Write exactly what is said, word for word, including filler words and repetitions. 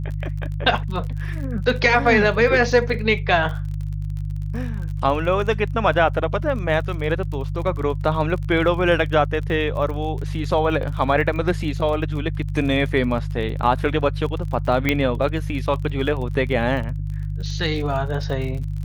तो क्या फायदा भाई वैसे पिकनिक का? हम लोगों को कितना मजा आता था पता है। मैं तो मेरे तो दोस्तों का ग्रुप था, हम लोग पेड़ों पे लटक जाते थे और वो सीसॉ वाले, हमारे टाइम में तो सीसॉ वाले झूले कितने फेमस थे। आजकल के बच्चों को तो पता भी नहीं होगा कि सीसॉ के झूले होते क्या हैं। सही बात है, सही।